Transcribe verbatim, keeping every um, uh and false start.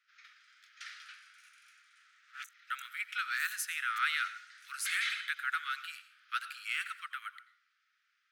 நம்ம வீட்டில் வேலை செய்கிற ஆயா ஒரு சேட்டுக்கிட்ட கடன் வாங்கி அதுக்கு ஏகப்பட்ட வட்டி.